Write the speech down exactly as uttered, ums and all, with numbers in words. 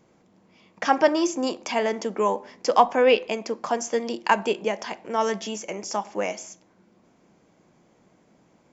companies need talent to grow to operate and to constantly update their technologies and softwares